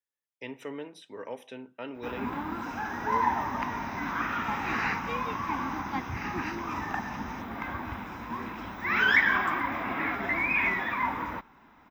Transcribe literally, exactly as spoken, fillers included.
Informants were often unwilling to work.